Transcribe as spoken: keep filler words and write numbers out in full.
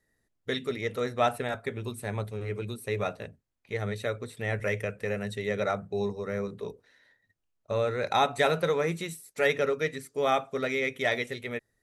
बिल्कुल, ये तो इस बात से मैं आपके बिल्कुल सहमत हूँ, ये बिल्कुल सही बात है कि हमेशा कुछ नया ट्राई करते रहना चाहिए अगर आप बोर हो रहे हो तो। और आप ज्यादातर वही चीज ट्राई करोगे जिसको आपको लगेगा कि आगे चल के